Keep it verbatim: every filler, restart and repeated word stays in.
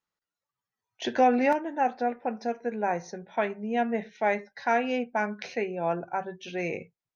Trigolion yn ardal Pontarddulais yn poeni am effaith cau eu banc lleol ar y dref.